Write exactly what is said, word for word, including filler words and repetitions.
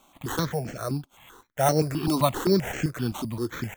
Die Prüfungsamt darin die Innovationszyklen zu berücksichtigen.